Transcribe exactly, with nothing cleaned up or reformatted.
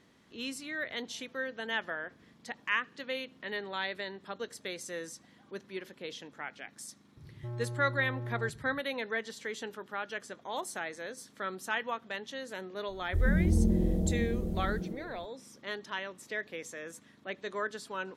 easier and cheaper than ever to activate and enliven public spaces with beautification projects. This program covers permitting and registration for projects of all sizes, from sidewalk benches and little libraries to large murals and tiled staircases, like the gorgeous one